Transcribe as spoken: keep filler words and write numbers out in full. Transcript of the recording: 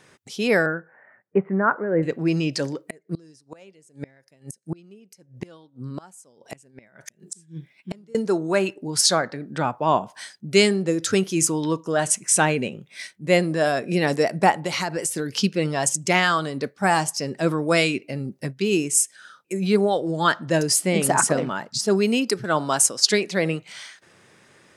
Here, it's not really that we need to l- lose weight as Americans. We need to build muscle as Americans. Mm-hmm. And then the weight will start to drop off. Then the Twinkies will look less exciting. Then the, you know, the, the habits that are keeping us down and depressed and overweight and obese, you won't want those things exactly. so much. So we need to put on muscle. Strength training,